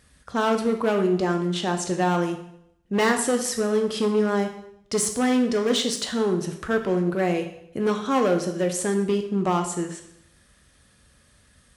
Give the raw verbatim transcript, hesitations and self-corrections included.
Clouds were growing down in Shasta Valley, massive swilling cumuli displaying delicious tones of purple and gray in the hollows of their sun-beaten bosses.